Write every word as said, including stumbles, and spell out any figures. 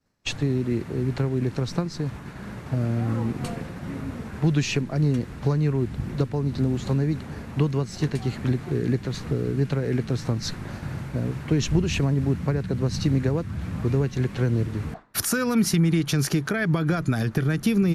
Четыре ветровые электростанции. В будущем они планируют дополнительно установить до двадцати таких ветроэлектростанций. То есть в будущем они будут порядка двадцати мегаватт выдавать электроэнергию. В целом Семиреченский край богат на альтернативные